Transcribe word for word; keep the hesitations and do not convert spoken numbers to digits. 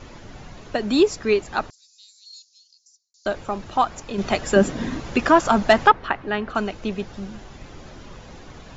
But these grades are primarily being exported from ports in Texas because of better pipeline connectivity.